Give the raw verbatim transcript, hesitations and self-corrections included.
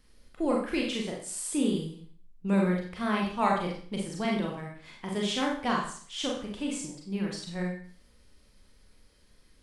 "Poor creatures at sea!" murmured kind-hearted Missus Wendover, as a sharp gust shook the casement nearest to her.